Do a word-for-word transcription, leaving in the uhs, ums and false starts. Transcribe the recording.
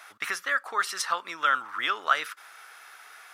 because their courses help me learn real-life